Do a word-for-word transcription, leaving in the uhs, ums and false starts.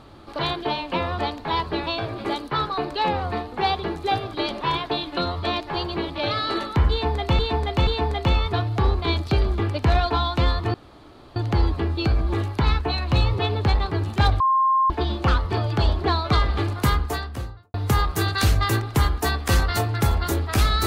Clap your hands and clap your hands and come on, girl, ready to play. Let's have it, move that thing in the day. In the in the in the man of Fu Manchu, the girl all down to the few. Clap your hands in the center of the floor. He's hot to his wings all on.